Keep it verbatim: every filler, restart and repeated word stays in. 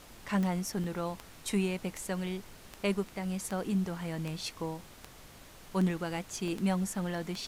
강한 손으로 주의 백성을 애굽 땅에서 인도하여 내시고 오늘과 같이 명성을 얻으시